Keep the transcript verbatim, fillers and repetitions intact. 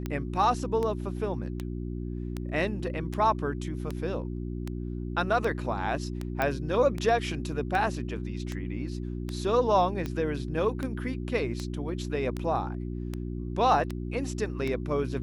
impossible of fulfillment, and improper to fulfill. Another class has no objection to the passage of these treaties, so long as there is no concrete case to which they apply, but instantly oppose a